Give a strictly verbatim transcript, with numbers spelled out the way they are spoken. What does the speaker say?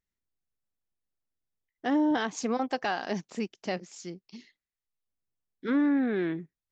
うん、あ、指紋とかついちゃうし。うん。